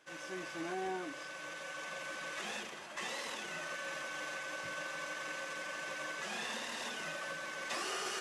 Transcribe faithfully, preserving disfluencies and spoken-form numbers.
You see some amps.